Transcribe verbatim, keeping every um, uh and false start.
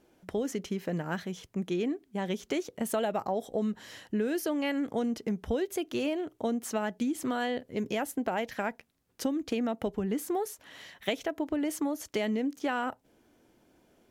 positive Nachrichten gehen. Ja, richtig. Es soll aber auch um Lösungen und Impulse gehen. Und zwar diesmal im ersten Beitrag zum Thema Populismus. Rechter Populismus, der nimmt ja